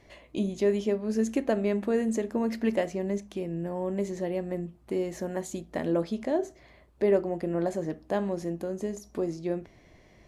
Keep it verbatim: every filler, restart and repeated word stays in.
Y yo dije, pues es que también pueden ser como explicaciones que no necesariamente son así tan lógicas, pero como que no las aceptamos. Entonces, pues yo